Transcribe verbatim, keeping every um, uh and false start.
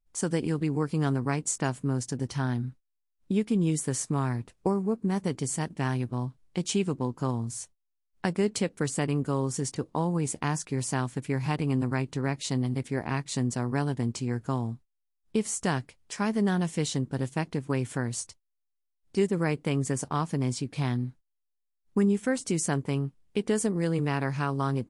so that you'll be working on the right stuff most of the time. You can use the SMART or WHOOP method to set valuable, achievable goals. A good tip for setting goals is to always ask yourself if you're heading in the right direction and if your actions are relevant to your goal. If stuck, try the non-efficient but effective way first. Do the right things as often as you can. When you first do something, it doesn't really matter how long it